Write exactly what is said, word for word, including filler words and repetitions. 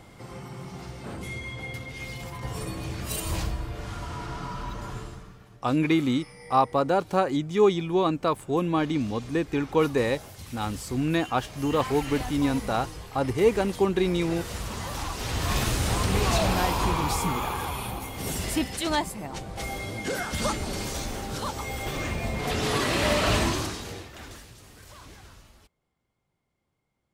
ಅಂಗ್ಡಿಲಿ ಆ ಪದಾರ್ಥ ಇದ್ಯೋ ಇಲ್ವೋ ಅಂತ ಫೋನ್ ಮಾಡಿ ಮೊದ್ಲೇ ತಿಳ್ಕೊಳ್ದೆ ನಾನ್ ಸುಮ್ನೆ ಅಷ್ಟ್ ದೂರ ಹೋಗ್ಬಿಡ್ತೀನಿ ಅಂತ ಅದ್ ಹೇಗ್ ಅನ್ಕೊಂಡ್ರಿ ನೀವು?